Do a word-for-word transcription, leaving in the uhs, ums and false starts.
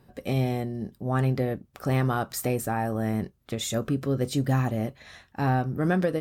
and wanting to clam up, stay silent, just show people that you got it. Um, remember that